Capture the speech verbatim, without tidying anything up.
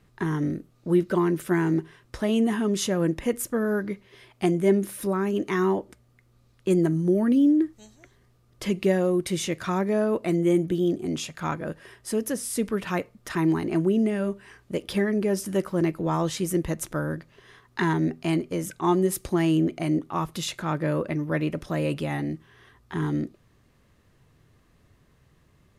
Um, we've gone from playing the home show in Pittsburgh and them flying out in the morning mm-hmm. to go to Chicago and then being in Chicago. So it's a super tight timeline. And we know that Karen goes to the clinic while she's in Pittsburgh um, and is on this plane and off to Chicago and ready to play again. Um,